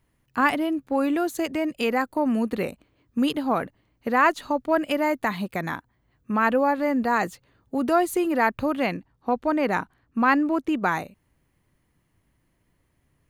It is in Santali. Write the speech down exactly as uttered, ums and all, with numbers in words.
ᱟᱡ ᱨᱮᱱ ᱯᱳᱭᱞᱳ ᱥᱮᱫ ᱨᱮᱱ ᱮᱨᱟ ᱠᱚ ᱢᱩᱫᱽᱨᱮ ᱢᱤᱫᱦᱚᱲ ᱨᱟᱡᱽ ᱦᱚᱯᱚᱱ ᱮᱨᱟᱭ ᱛᱟᱦᱮᱸ ᱠᱟᱱᱟ, ᱢᱟᱨᱣᱟᱲ ᱨᱮᱱ ᱨᱟᱡᱽ ᱩᱫᱚᱭ ᱥᱤᱝ ᱨᱟᱴᱷᱳᱨ ᱨᱮᱱ ᱦᱚᱯᱚᱱ ᱮᱨᱟ ᱢᱟᱱᱚᱵᱚᱛᱤ ᱵᱟᱭ ᱾